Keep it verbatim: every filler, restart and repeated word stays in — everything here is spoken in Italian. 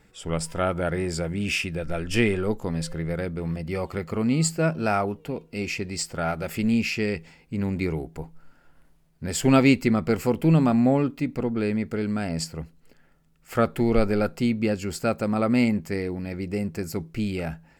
Sulla strada resa viscida dal gelo, come scriverebbe un mediocre cronista, l'auto esce di strada, finisce in un dirupo. Nessuna vittima per fortuna, ma molti problemi per il maestro. Frattura della tibia aggiustata malamente, un'evidente zoppia,